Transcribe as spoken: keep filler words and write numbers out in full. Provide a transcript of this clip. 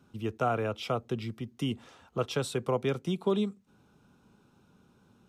di vietare a ChatGPT l'accesso ai propri articoli.